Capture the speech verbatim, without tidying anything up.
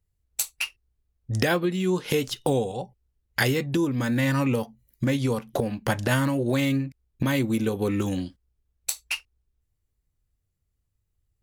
W H O aye dul ma neno lok me yot kom pa dano weng ma i wi lobo lum.